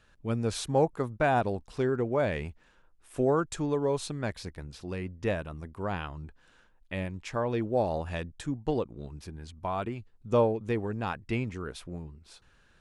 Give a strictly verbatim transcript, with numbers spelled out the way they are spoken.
When the smoke of battle cleared away, four Tularosa Mexicans lay dead on the ground, and Charlie Wall had two bullet wounds in his body, though they were not dangerous wounds.